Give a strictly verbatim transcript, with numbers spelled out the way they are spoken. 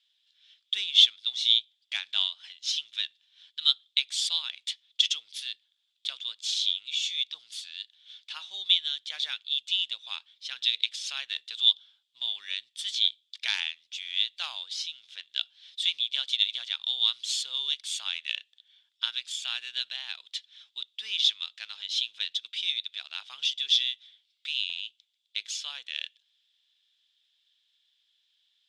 对什么东西感到很兴奋。那么 excite 这种字叫做情绪动词，它后面呢加上 ed 的话，像这个 excited 叫做某人自己感觉到兴奋的，所以你一定要记得，一定要讲 Oh, I'm so excited. I'm excited about. 我对什么感到很兴奋？这个片语的表达方式就是 be excited.